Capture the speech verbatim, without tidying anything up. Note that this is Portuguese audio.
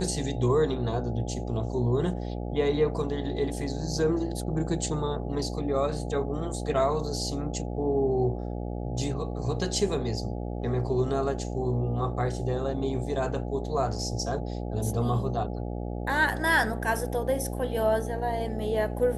tive dor nem nada do tipo na coluna. E aí, eu, quando ele, ele fez os exames, ele descobriu que eu tinha uma, uma escoliose de alguns graus, assim, tipo, de rotativa mesmo. Porque a minha coluna, ela, tipo, uma parte dela é meio virada pro outro lado, assim, sabe? Ela me dá uma rodada. Ah, não, no caso, toda a escoliose, ela é meia curvada.